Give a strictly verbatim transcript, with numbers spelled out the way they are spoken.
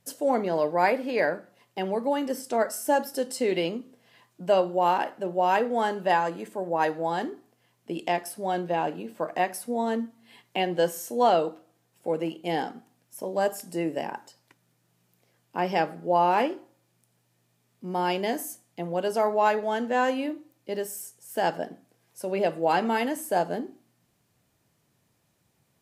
this formula right here, and we're going to start substituting the y, the y one value for y one, the x one value for x one, and the slope for the m. So let's do that. I have y minus, and what is our y one value? It is seven. So we have y minus seven